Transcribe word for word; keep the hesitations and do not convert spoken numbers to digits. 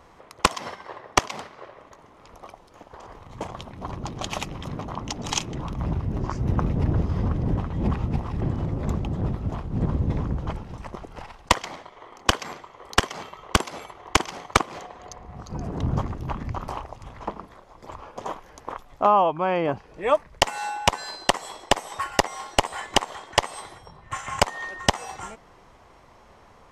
Oh man. Yep.